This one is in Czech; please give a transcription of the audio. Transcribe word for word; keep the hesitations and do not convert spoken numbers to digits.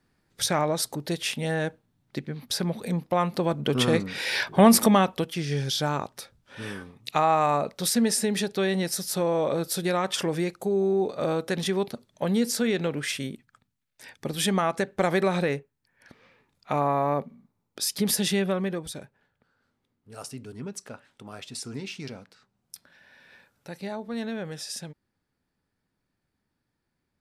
přála skutečně, ty by se mohl implantovat do Čech. Hmm. Holandsko má totiž řád. Hmm. A to si myslím, že to je něco, co, co dělá člověku ten život o něco jednodušší, protože máte pravidla hry a s tím se žije velmi dobře. Měla jsi jít do Německa, to má ještě silnější řád. Tak já úplně nevím, jestli jsem